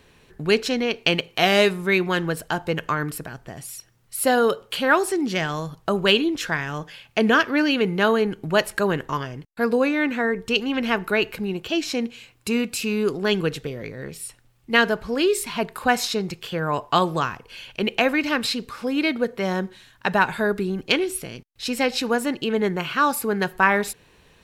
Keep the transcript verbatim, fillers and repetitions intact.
witch in it, and everyone was up in arms about this. So Carol's in jail, awaiting trial, and not really even knowing what's going on. Her lawyer and her didn't even have great communication due to language barriers. Now, the police had questioned Carol a lot, and every time she pleaded with them about her being innocent. She said she wasn't even in the house when the fire